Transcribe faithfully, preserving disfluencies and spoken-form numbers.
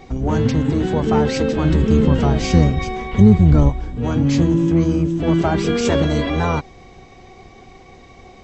one, two, three, four, five, six, one, two, three, four, five, six. Then you can go one, two, three, four, five, six, seven, eight, nine.